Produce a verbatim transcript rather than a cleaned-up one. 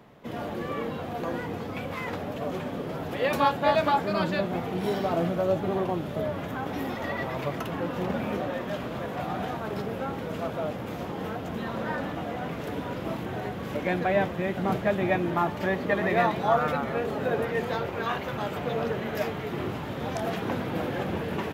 भैया मास्क पहले मास्क का शेयर ये बारह टाका शुरू कर कौन लेकिन भैया फ्रेश मास्क का लेकिन मास्क फ्रेश के लिए देखें और फ्रेश के लिए चार पांच मास्क